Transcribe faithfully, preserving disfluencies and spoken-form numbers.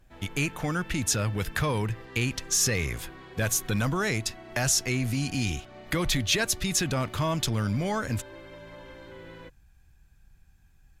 The eight corner pizza with code eight save. That's the number eight, S A V E. Go to jets pizza dot com to learn more and